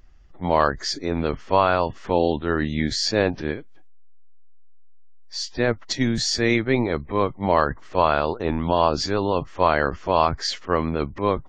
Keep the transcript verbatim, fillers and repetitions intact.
bookmarks in the file folder you sent it. Step two. Saving a bookmark file in Mozilla Firefox from the book